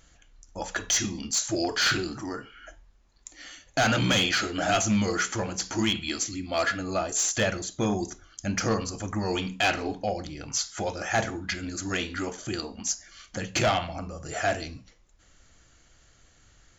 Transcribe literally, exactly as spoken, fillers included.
of cartoons for children. Animation has emerged from its previously marginalized status both in terms of a growing adult audience for the heterogeneous range of films that come under the heading